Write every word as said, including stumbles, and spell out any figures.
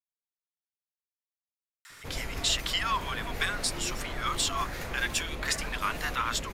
Kevin Shakir og Oliver Berntsen, Sofie Ørts og redaktør Christine Randa, der har stået